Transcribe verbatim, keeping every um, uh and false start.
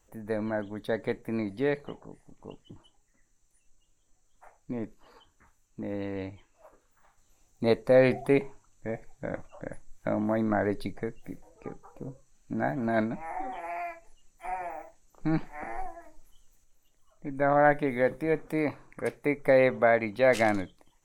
de magucha que tiene yeco ni ne ne tarite eh eh muy mare chica que que na na na hm dawara के गति होती गति का ये बारी जागान